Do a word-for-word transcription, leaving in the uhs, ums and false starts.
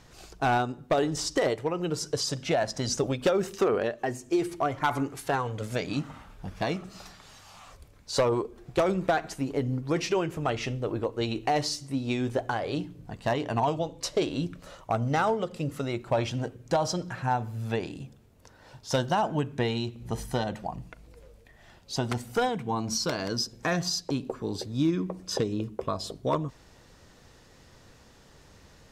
Um, but instead, what I'm going to suggest is that we go through it as if I haven't found V, okay? So going back to the original information that we've got the S, the U, the A, okay, and I want T, I'm now looking for the equation that doesn't have V. So that would be the third one. So the third one says S equals U T plus one